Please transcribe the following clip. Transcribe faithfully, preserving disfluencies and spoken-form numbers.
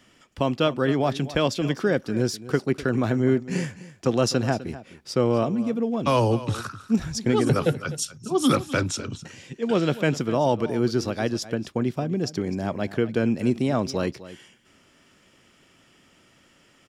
pumped up, ready to watch him Tales from the Crypt, and this quickly turned my mood to less than happy. So uh, I'm going to give it a one. Oh, it's gonna it, wasn't get offensive. it wasn't offensive. It wasn't offensive at all, but it was just like I just spent twenty-five minutes doing that when I could have done anything else. Like,